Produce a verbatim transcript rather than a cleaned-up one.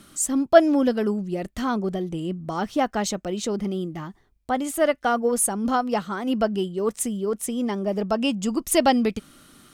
ಸಂಪನ್ಮೂಲಗಳು ವ್ಯರ್ಥ ಆಗೋದಲ್ದೇ ಬಾಹ್ಯಾಕಾಶ ಪರಿಶೋಧನೆಯಿಂದ ಪರಿಸರಕ್ಕಾಗೋ ಸಂಭಾವ್ಯ ಹಾನಿ ಬಗ್ಗೆ ಯೋಚ್ಸಿ ಯೋಚ್ಸಿ ನಂಗದ್ರ್ ಬಗ್ಗೆ ಜುಗುಪ್ಸೆ ಬಂದ್ಬಿಟಿದೆ.